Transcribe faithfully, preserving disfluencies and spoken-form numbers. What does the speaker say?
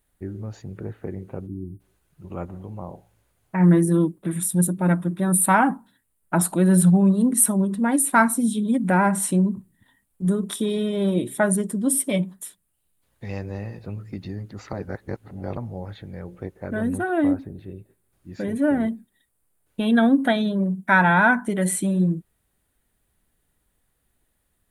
mesmo assim preferem estar do, do lado do mal. Ah, mas eu, se você parar para pensar, as coisas ruins são muito mais fáceis de lidar, assim, do que fazer tudo certo. É, né? Tanto que dizem que o sai daqui é a bela morte, né? O pecado é Pois muito é, fácil de, de ser pois é. feito. Quem não tem caráter, assim,